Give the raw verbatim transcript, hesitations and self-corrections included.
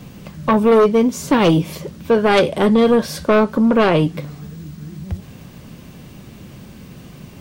O flwyddyn saith fyddai yn yr ysgol Gymraeg.